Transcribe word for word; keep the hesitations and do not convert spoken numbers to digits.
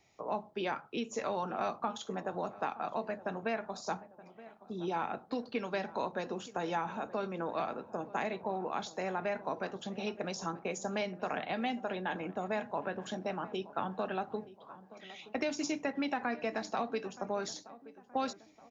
oppia. Itse olen kaksikymmentä vuotta opettanut verkossa ja tutkinut verkko-opetusta ja toiminut tuota, eri kouluasteilla verkko-opetuksen kehittämishankkeissa mentorina, niin tuo verkko-opetuksen tematiikka on todella tuttu. Ja tietysti sitten, että mitä kaikkea tästä opitusta voisi vois